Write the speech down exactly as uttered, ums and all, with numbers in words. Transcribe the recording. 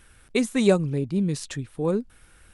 Is the young lady Miss Trefoil?